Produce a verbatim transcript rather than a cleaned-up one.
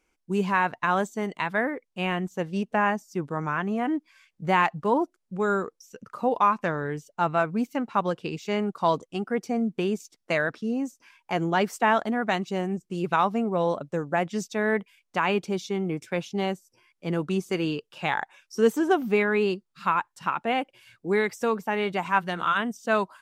We have Allison Evert and Savitha Subramanian that both were co-authors of a recent publication called Incretin-Based Therapies and Lifestyle Interventions, the Evolving Role of the Registered Dietitian Nutritionist in Obesity Care. So this is a very hot topic. We're so excited to have them on. So